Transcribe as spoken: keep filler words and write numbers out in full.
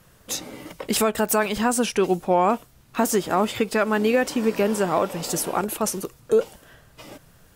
Ich wollte gerade sagen, ich hasse Styropor. Hasse ich auch. Ich kriege da immer negative Gänsehaut, wenn ich das so anfasse und so... Uh.